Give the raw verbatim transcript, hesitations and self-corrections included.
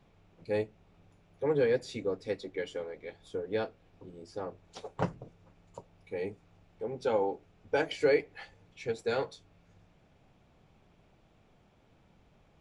OK， 咁就一次過踢隻腳上嚟嘅，所以一、二、三。OK， 咁就 back straight，chest out。